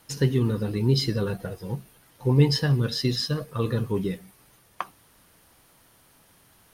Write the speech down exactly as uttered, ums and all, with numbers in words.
Aquesta lluna de l'inici de la tardor comença a marcir-se el garguller.